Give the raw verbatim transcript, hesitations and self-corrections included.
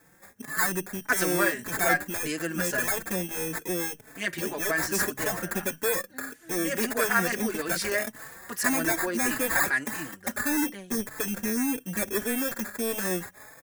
Hi to people. 他怎么会突然跌跟那么深？因为苹果官司输掉了。因为苹果它内部有一些不成文的规定，还蛮硬的。